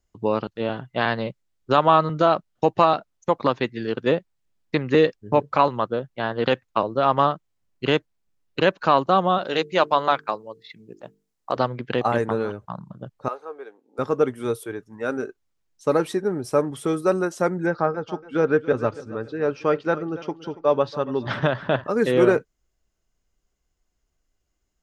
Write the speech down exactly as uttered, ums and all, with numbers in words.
bu arada ya. Yani zamanında pop'a çok laf edilirdi. Şimdi Hı hı. pop kalmadı. Yani rap kaldı ama rap rap kaldı ama rap'i yapanlar kalmadı şimdi de. Adam gibi rap Aynen yapanlar öyle. kalmadı. Kankam benim ne kadar güzel söyledin. Yani sana bir şey diyeyim mi? Sen bu sözlerle sen bile kanka çok güzel rap yazarsın bence. Yani şu ankilerden de çok çok daha başarılı olursun. Kanka işte Eyvallah. böyle